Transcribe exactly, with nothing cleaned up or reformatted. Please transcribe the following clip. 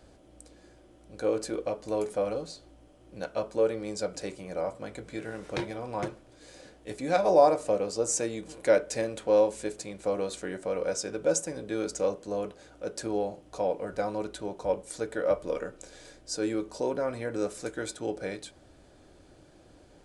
Go to upload photos. Now, uploading means I'm taking it off my computer and putting it online. If you have a lot of photos, let's say you've got ten, twelve, fifteen photos for your photo essay, the best thing to do is to upload a tool called, or download a tool called Flickr Uploader. So you would go down here to the Flickr's tool page.